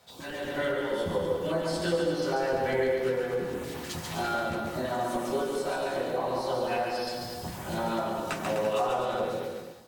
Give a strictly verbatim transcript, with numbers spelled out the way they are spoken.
Senate Hurdles, one student side very clearly, um, and on the flip side, it also has um, a lot of